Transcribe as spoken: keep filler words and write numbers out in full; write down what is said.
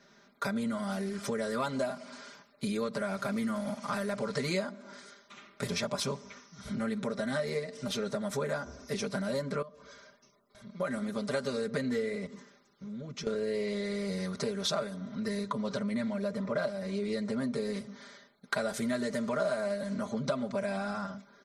camino al fuera de banda y otra camino a la portería, pero ya pasó, no le importa a nadie, nosotros estamos afuera, ellos están adentro. Bueno, mi contrato depende mucho de, ustedes lo saben, de cómo terminemos la temporada, y evidentemente cada final de temporada nos juntamos para,